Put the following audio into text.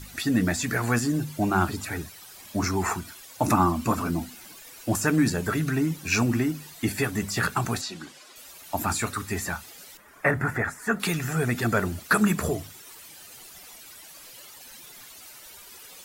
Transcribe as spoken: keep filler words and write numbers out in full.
Pine et ma super voisine, on a un rituel. On joue au foot. Enfin, pas vraiment. On s'amuse à dribbler, jongler et faire des tirs impossibles. Enfin, surtout Tessa. Elle peut faire ce qu'elle veut avec un ballon, comme les pros.